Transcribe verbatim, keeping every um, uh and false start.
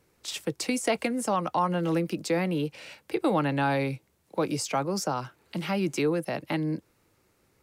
For two seconds on, on an Olympic journey, people want to know what your struggles are and how you deal with it. And